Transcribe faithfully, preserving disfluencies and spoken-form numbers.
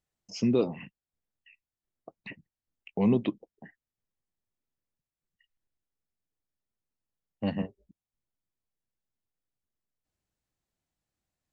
Aslında onu du- Hı hı.